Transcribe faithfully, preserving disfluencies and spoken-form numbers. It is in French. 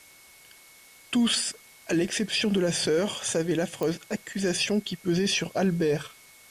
Tous, à l'exception de la sœur, savaient l'affreuse accusation qui pesait sur Albert.